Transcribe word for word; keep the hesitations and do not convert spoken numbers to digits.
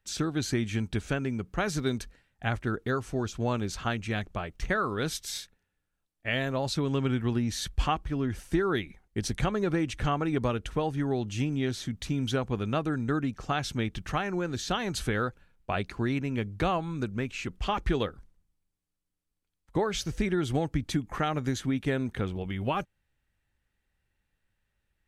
service agent defending the president after Air Force One is hijacked by terrorists. And also in limited release, Popular Theory. It's a coming-of-age comedy about a twelve-year-old genius who teams up with another nerdy classmate to try and win the science fair by creating a gum that makes you popular. Of course, the theaters won't be too crowded this weekend because we'll be watching